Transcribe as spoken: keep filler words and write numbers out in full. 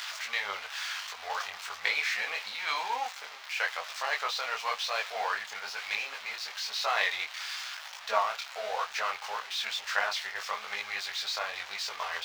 Afternoon. For more information, you can check out the Franco Center's website, or you can visit Maine Music Society dot org. John Courtney, Susan Trasker here from the Maine Music Society, Lisa Myers.